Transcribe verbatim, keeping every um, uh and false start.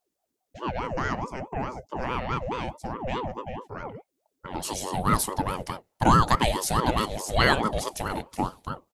Sì, sì, sì, assolutamente. Però capire se alle medie sia una due settimane.